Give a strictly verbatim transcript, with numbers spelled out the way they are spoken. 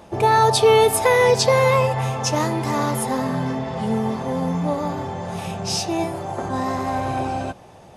高去采摘，将它藏入我心怀。